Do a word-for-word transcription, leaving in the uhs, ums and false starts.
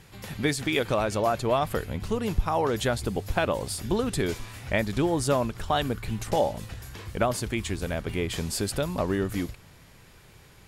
This vehicle has a lot to offer, including power-adjustable pedals, Bluetooth, and dual-zone climate control. It also features a navigation system, a rear-view